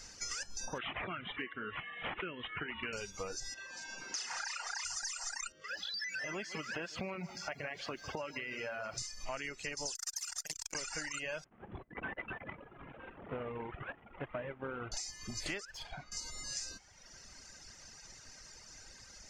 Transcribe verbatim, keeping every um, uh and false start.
Of course, the Sonic speaker still is pretty good, but at least with this one, I can actually plug a uh, audio cable into a three D S. So if I ever get